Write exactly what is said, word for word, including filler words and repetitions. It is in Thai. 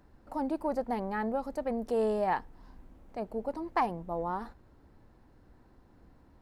คนที่กูจะแต่งงานด้วยเขาจะเป็นเกย์อะแต่กูก็ต้องแต่งปะวะ